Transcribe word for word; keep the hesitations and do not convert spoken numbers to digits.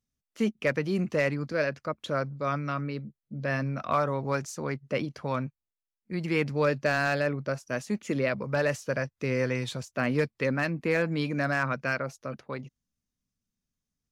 cikket, egy interjút veled kapcsolatban, amiben arról volt szó, hogy te itthon ügyvéd voltál, elutaztál Szicíliába, beleszerettél, és aztán jöttél, mentél, míg nem elhatároztad, hogy